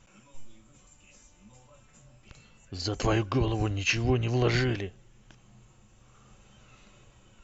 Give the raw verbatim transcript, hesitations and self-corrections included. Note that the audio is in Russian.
за твою голову ничего не вложили